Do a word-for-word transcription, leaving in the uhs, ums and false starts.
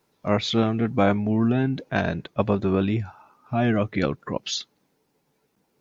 are surrounded by moorland and, above the valley, high rocky outcrops.